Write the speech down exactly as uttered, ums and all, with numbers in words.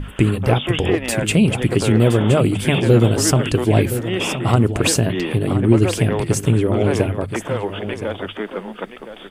being adaptable to change, because you never know. You can't live an assumptive life one hundred percent. You know, you really can't, because things are always out of our control.